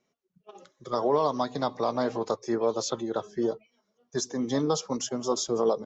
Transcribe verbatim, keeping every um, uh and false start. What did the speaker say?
Regula la màquina plana i rotativa de serigrafia, distingint les funcions dels seus elements.